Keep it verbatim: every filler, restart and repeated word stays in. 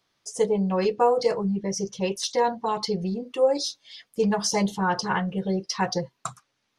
Er setzte den Neubau der Universitätssternwarte Wien durch, den noch sein Vater angeregt hatte.